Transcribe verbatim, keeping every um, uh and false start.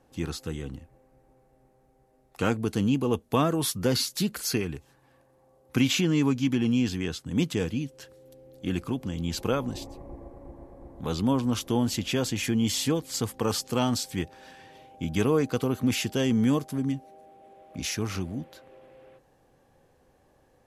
и расстояния. Как бы то ни было, парус достиг цели. Причина его гибели неизвестна. Метеорит или крупная неисправность. Возможно, что он сейчас еще несется в пространстве, и герои, которых мы считаем мертвыми, еще живут.